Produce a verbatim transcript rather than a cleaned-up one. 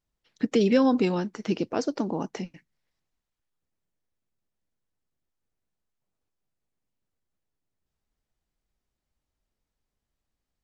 그때 이병헌 배우한테 되게 빠졌던 것 같아.